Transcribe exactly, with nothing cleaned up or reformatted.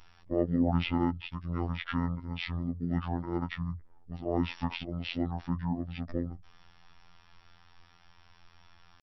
Bob lowered his head, sticking out his chin and assuming a belligerent attitude, with eyes fixed on the slender figure of his opponent.